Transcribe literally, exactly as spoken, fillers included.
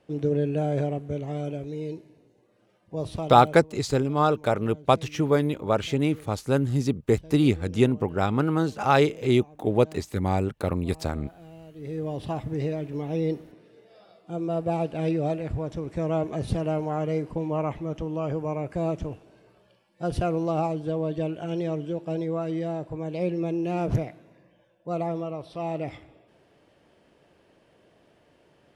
طاقت استعمال کرنہٕ پتہٕ چھُ وۄنۍ ورشینے فصلن ہٕنٛزِ بہتری ہدین پروگرامن منٛز آیہِ اے یُک قوت استعمال کرُن یژھان۔ أما بعد أيها الإخوة الكرام السلام عليكم ورحمة الله وبركاته. أسأل الله عز وجل أن يرزقني وإياكم العلم النافع والعمل الصالح.